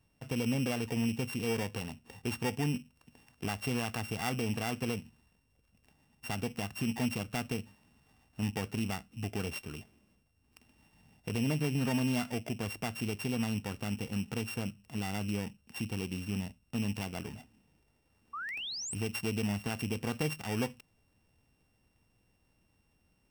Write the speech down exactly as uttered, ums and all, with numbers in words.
statele membre ale Comunității Europene. Își propun la cererea Casei Albe, între altele, să adopte acțiuni concertate împotriva Bucureștiului. Evenimentele din România ocupă spațiile cele mai importante în presă, la radio și televiziune în întreaga lume. Zeci de demonstrații de protest au loc